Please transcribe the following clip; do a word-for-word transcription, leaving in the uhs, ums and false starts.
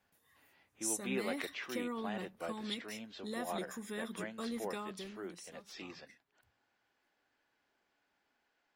He will be like a tree planted by the streams of water that brings forth its fruit in its season.